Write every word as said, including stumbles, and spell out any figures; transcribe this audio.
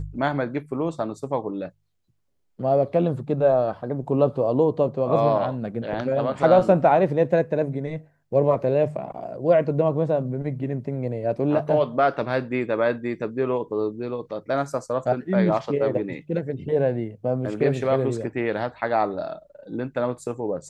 مهما تجيب فلوس هنصرفها كلها. ما بتكلم في كده، حاجات دي كلها بتبقى لقطه، بتبقى غصب اه عنك، انت يعني انت فاهم حاجه اصلا، مثلا انت عارف ان هي ب تلات آلاف جنيه و اربع آلاف، وقعت قدامك مثلا ب مية جنيه ميتين جنيه، هتقول لا؟ هتقعد بقى، طب هات دي، طب هات دي، طب دي لقطه، طب دي لقطه، هتلاقي نفسك صرفت انت فدي يجي المشكله، عشرة آلاف جنيه. المشكله في الحيره دي، ما ما المشكله في بتجيبش بقى الحيره دي فلوس بقى. كتير، هات حاجه على اللي انت ناوي تصرفه بس.